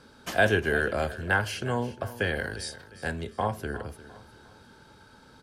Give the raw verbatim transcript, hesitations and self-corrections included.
editor of "National Affairs" and the author of